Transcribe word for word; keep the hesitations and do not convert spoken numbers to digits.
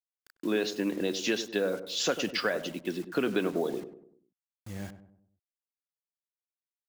list, and, and it's just uh, such a tragedy because it could have been avoided. Yeah.